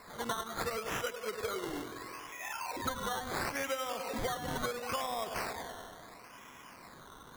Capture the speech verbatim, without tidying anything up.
financial secretary, to consider what will cost